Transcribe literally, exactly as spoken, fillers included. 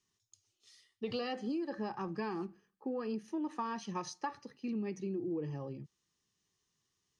De glêdhierrige Afghaan koe yn folle faasje hast tachtich kilometer yn de oere helje.